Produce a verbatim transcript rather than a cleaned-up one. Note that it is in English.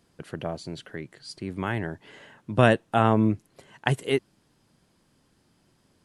but for Dawson's Creek, Steve Miner. But um, I it